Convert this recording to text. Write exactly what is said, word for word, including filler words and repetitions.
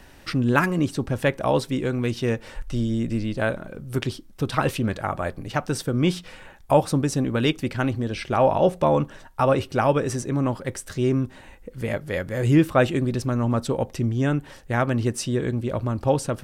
schon lange nicht so perfekt aus wie irgendwelche, die, die, die da wirklich total viel mitarbeiten. Ich habe das für mich auch so ein bisschen überlegt, wie kann ich mir das schlau aufbauen, aber ich glaube, es ist immer noch extrem, wäre wär, wär hilfreich, irgendwie das mal nochmal zu optimieren. Ja, wenn ich jetzt hier irgendwie auch mal einen Post habe